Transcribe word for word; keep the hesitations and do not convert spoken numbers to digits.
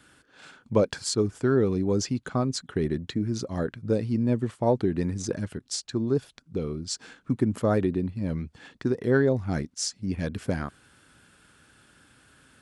But so thoroughly was he consecrated to his art that he never faltered in his efforts to lift those who confided in him to the aerial heights he had found.